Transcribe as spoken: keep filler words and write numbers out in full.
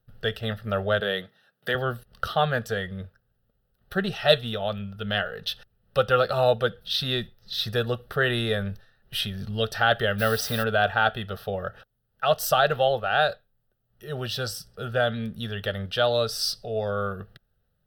they came from their wedding, they were commenting pretty heavy on the marriage. But they're like, oh, but she she did look pretty and she looked happy. I've never seen her that happy before. Outside of all that, it was just them either getting jealous or